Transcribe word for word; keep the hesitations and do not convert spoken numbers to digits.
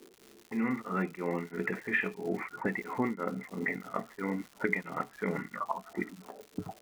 In unserer Region wird der Fischerberuf seit Jahrhunderten von Generation zu Generation ausgeübt.